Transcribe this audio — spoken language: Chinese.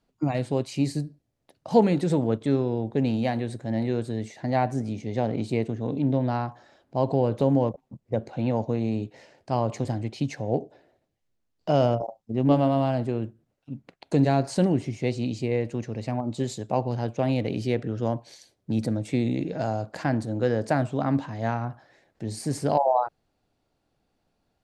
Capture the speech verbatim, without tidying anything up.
来说，其实后面就是我就跟你一样，就是可能就是去参加自己学校的一些足球运动啦，包括周末的朋友会到球场去踢球，呃，我就慢慢慢慢的就嗯更加深入地去学习一些足球的相关知识，包括它专业的一些，比如说你怎么去呃看整个的战术安排啊，比如四四二啊。